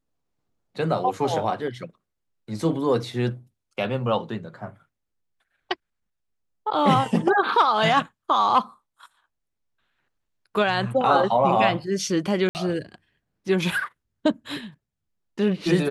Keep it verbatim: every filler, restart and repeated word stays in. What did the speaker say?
真的，我说实话，哦这是实话。你做不做，其实改变不了我对你的看法。哦，那好呀，好，果然这么啊，的情感好了好了，支持，他就是就是就是直接